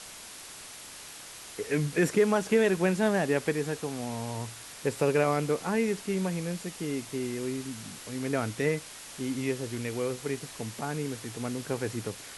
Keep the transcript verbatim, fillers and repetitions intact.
Eh, Es que más que vergüenza me daría pereza como estar grabando. Ay, es que imagínense que, que hoy, hoy me levanté y, y desayuné huevos fritos con pan y me estoy tomando un cafecito.